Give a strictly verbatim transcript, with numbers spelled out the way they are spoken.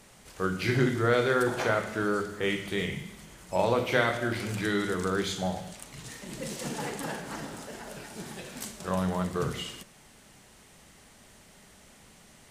or Jude rather, chapter eighteen. All the chapters in Jude are very small. They're only one verse.